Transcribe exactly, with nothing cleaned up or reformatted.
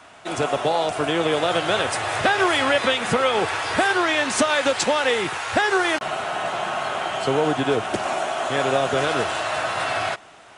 At the ball for nearly eleven minutes. Henry ripping through. Henry inside the twenty. Henry. So what would you do? Hand it off to Henry.